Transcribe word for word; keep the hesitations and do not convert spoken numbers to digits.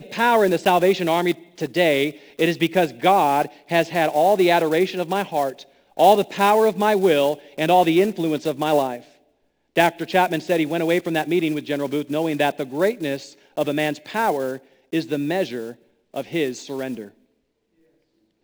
power in the Salvation Army today, it is because God has had all the adoration of my heart, all the power of my will, and all the influence of my life. Doctor Chapman said he went away from that meeting with General Booth knowing that the greatness of a man's power is the measure of his surrender.